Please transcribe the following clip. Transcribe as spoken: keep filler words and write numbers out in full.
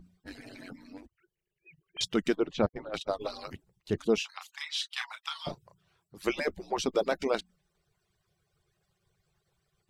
ε, στο κέντρο της Αθήνας, αλλά και εκτός αυτής, και μετά βλέπουμε ως αντανάκλαση